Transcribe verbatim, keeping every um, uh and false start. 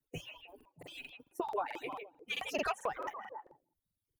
ดีสวยดีก็สวย